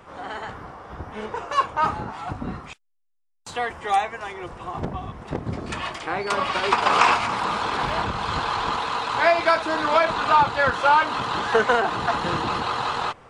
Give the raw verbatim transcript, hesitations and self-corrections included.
Start driving, I'm gonna pop up. Hang on tight. Hey, you gotta turn your wipers off there, son.